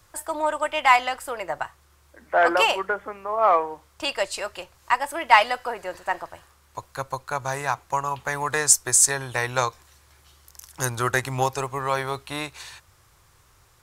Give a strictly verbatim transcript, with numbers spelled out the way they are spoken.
को मोर गोटे डायलॉग सुनी दबा डायलॉग गोटे सुन दो आ ठीक अछि ओके आकाश गोटे डायलॉग कहि दियो तांको पई पक्का पक्का भाई आपण पई गोटे स्पेशल डायलॉग जोटा कि मो तरफ रहइबो कि